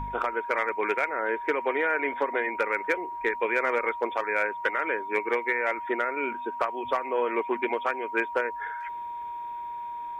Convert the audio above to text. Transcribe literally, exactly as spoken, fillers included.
dejar descargar republicana. Es que lo ponía el informe de intervención, que podían haber responsabilidades penales. Yo creo que al final se está abusando en los últimos años de este